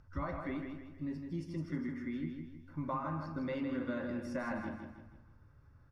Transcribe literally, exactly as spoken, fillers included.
Dry Creek, in its eastern tributary, combines with the main river in Sandy.